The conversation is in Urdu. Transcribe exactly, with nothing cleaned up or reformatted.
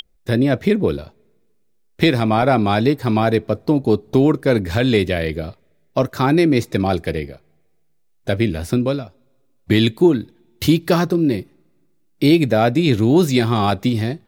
دھنیا پھر بولا، پھر ہمارا مالک ہمارے پتوں کو توڑ کر گھر لے جائے گا اور کھانے میں استعمال کرے گا۔ تبھی لہسن بولا، بالکل ٹھیک کہا تم نے، ایک دادی روز یہاں آتی ہیں